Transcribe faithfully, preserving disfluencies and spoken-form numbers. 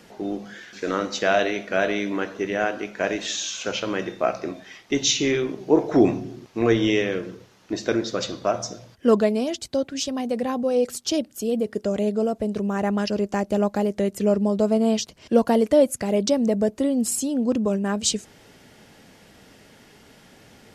financiare, care materiale, care și așa mai departe. Deci, oricum, noi ne stăruim să facem față. Logănești totuși e mai degrabă o excepție decât o regulă pentru marea majoritate a localităților moldovenești. Localități care gem de bătrâni singuri bolnavi și